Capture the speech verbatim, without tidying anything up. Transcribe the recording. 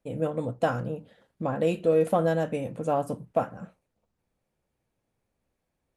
也没有那么大，你买了一堆放在那边也不知道怎么办啊。